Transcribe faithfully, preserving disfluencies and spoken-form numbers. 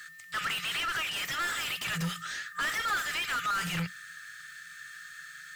நம்முடைய நினைவுகள் எதுவாக இருக்கிறதோ அதுவாகவே நாம் ஆகிறோம்.